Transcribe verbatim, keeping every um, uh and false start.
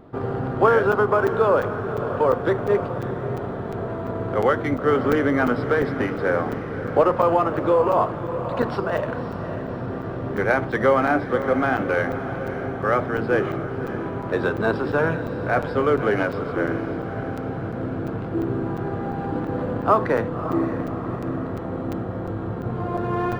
Where's everybody going? For a picnic? The working crew's leaving on a space detail. What if I wanted to go along? To get some air? You'd have to go and ask the commander for authorization. Is it necessary? Absolutely necessary. Okay.